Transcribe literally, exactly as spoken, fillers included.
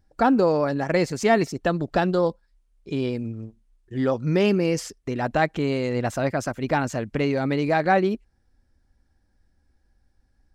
buscando en las redes sociales, están buscando eh, los memes del ataque de las abejas africanas al predio de América Cali,